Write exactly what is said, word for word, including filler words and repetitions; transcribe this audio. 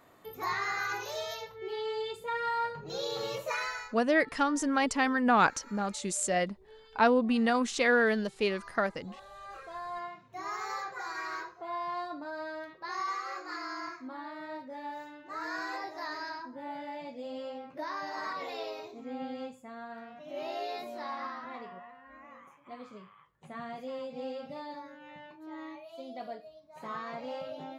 Whether it comes in my time or not, Malchus said, I will be no sharer in the fate of Carthage. Sing double.